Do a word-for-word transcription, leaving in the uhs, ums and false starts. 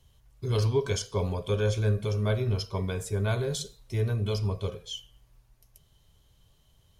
Los buques con motores lentos marinos convencionales tienen dos motores.